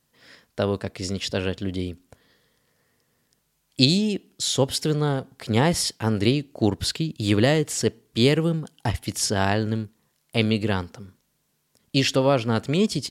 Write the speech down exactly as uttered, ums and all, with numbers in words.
того, как изничтожать людей. И, собственно, князь Андрей Курбский является первым официальным эмигрантом. И, что важно отметить,